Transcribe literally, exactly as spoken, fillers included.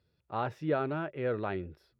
آسیانہ year lines